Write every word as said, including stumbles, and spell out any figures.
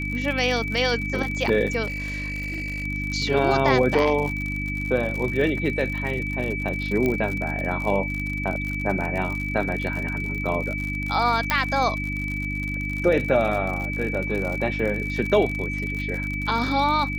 不是没有没有这么讲究。植物蛋白，我就对我觉得你可以再猜一猜一猜，植物蛋白，然后蛋蛋白量、蛋白质含量还蛮高的。呃，大豆。对的，对的，对的，但是是豆腐，其实是。啊哈，